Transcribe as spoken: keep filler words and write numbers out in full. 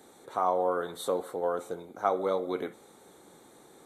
power and so forth, and how well would it